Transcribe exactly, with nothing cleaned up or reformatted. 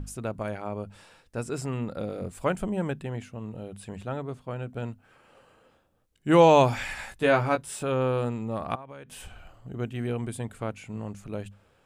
Gäste dabei habe. Das ist ein äh, Freund von mir, mit dem ich schon äh, ziemlich lange befreundet bin. Ja, der hat äh, eine Arbeit, über die wir ein bisschen quatschen und vielleicht